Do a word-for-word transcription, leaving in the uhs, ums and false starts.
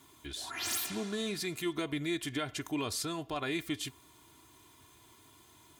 No mês em que o Gabinete de Articulação para a Efetividade